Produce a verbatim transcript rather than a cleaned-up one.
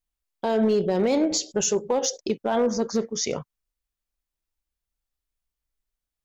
Amidaments, pressupost i plànols d'execució.